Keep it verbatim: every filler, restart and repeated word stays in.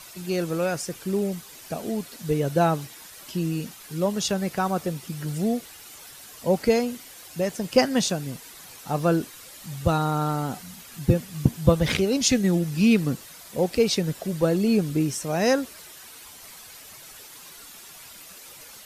עגל ולא יעשה כלום, טעות בידיו, כי לא משנה כמה אתם תגבו, אוקיי? בעצם כן משנה, אבל ב, ב, במחירים שנהוגים, אוקיי, שמקובלים בישראל,